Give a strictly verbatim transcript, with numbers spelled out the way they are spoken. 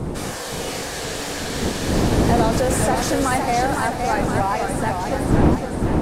And I'll just section my hair after I dry a section.